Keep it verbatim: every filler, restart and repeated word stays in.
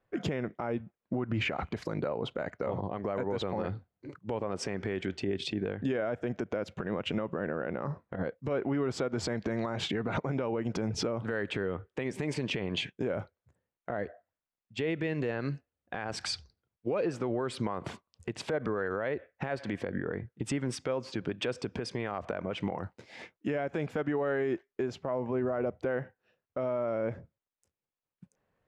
I can't. I would be shocked if Lindell was back, though. Oh, I'm glad we're both on, the, both on the same page with T H T there. Yeah, I think that that's pretty much a no-brainer right now. All right. But we would have said the same thing last year about Lindell Wigginton. So very true. Things things can change. Yeah. All right. J Bindem asks, what is the worst month? It's February, right? Has to be February. It's even spelled stupid just to piss me off that much more. Yeah, I think February is probably right up there. Uh,